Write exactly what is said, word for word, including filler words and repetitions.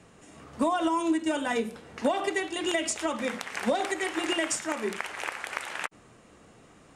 Go along with your life. Work that little extra bit. Work that little extra bit.